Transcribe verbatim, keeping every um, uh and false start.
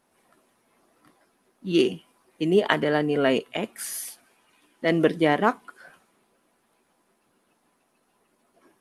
Y. Ini adalah nilai X dan berjarak